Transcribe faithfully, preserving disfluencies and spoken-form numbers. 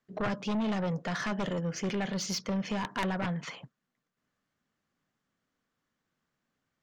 Aqua tiene la ventaja de reducir la resistencia al avance.